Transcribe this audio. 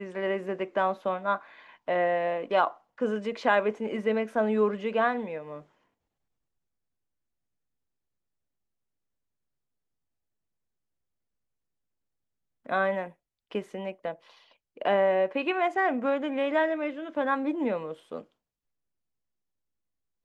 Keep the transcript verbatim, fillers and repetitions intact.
dizileri izledikten sonra e, ya Kızılcık Şerbeti'ni izlemek sana yorucu gelmiyor mu? Aynen. Kesinlikle. E, peki mesela böyle Leyla ile Mecnun'u falan bilmiyor musun?